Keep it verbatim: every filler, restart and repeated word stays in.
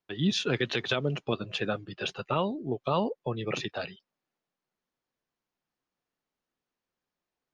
Al país, aquests exàmens poden ser d'àmbit estatal, local o universitari.